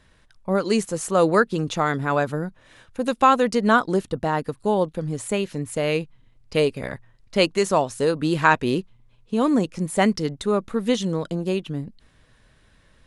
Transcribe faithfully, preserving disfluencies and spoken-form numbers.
Or at least a slow-working charm, however, for the father did not lift a bag of gold from his safe and say, "Take her. Take this also. Be happy." He only consented to a provisional engagement.